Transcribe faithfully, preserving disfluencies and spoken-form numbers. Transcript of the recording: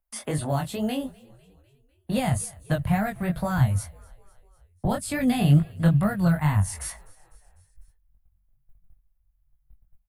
is watching me? Yes, the parrot replies. What's your name? The burglar asks.